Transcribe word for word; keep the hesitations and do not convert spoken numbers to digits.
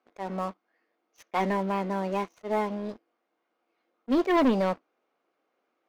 ともつかの間の安らぎ、緑の